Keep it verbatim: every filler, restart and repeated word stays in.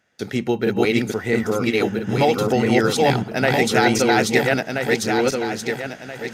And people have been waiting for him for you know multiple years now, and I think that's always different. And I think that's always different.